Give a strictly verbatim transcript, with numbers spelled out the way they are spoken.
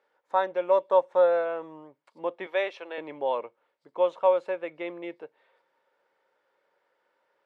find a lot of um, motivation anymore, because how I say, the game need